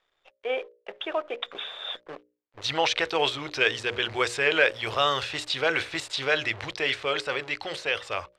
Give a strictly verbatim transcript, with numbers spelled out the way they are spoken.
et pyrotechnie. Dimanche quatorze août, Isabelle Boissel, il y aura un festival, le Festival des Bouteilles Folles. Ça va être des concerts, ça.